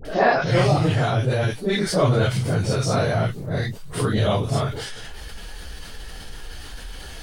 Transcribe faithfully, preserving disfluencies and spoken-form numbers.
Yeah, yeah, yeah, maybe some of the F F N says I, I, I forget all the time.